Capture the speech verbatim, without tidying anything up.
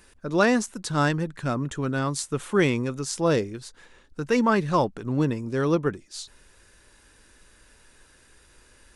At last the time had come to announce the freeing of the slaves, that they might help in winning their liberties.